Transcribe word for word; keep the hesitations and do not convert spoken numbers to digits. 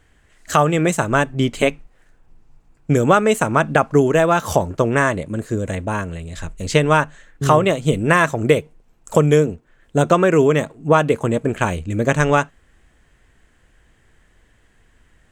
เขาเนี่ยไม่สามารถ detect เหนือว่าไม่สามารถดับรู้ได้ว่าของตรงหน้าเนี่ยมันคืออะไรบ้างอะไรเงี้ยครับอย่างเช่นว่าเขาเนี่ยเห็นหน้าของเด็กคนนึงแล้วก็ไม่รู้เนี่ยว่าเด็กคนนี้เป็นใครหรือแม้กระทั่งว่า